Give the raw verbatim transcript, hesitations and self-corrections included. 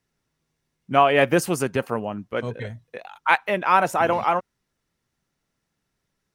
No, yeah, this was a different one, but, Okay. I and honest, I don't I don't